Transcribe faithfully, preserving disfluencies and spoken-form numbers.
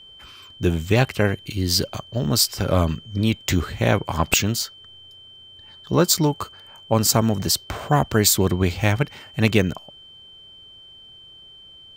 The vector is almost um, need to have options. So let's look on some of these properties what we have it. And again,